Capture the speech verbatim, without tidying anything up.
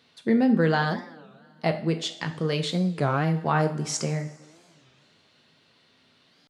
Remember that? At which appellation Guy widely stared.